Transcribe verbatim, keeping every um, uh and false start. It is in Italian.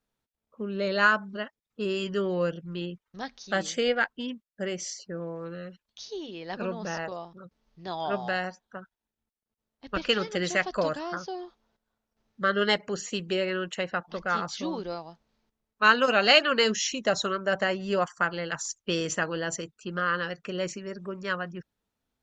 con le labbra enormi. Ma chi? Faceva impressione. Chi? La conosco? Roberta. No. Roberta. E Ma che non perché te non ne ci ho sei fatto accorta? caso? Ma non è possibile che non ci hai Ma fatto ti caso. giuro. Ma allora lei non è uscita, sono andata io a farle la spesa quella settimana perché lei si vergognava di